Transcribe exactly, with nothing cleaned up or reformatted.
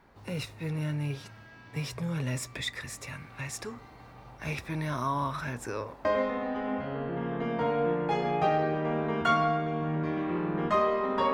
Ich bin ja nicht, nicht nur lesbisch, Christian, weißt du? Ich bin ja auch, also...